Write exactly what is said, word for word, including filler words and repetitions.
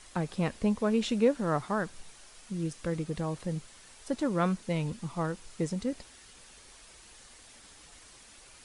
I can't think why he should give her a harp, mused Bertie Godolphin. Such a rum thing, a harp, isn't it?